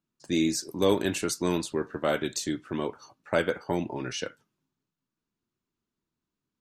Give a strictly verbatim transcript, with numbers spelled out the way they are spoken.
These low-interest loans were provided to promote private home ownership.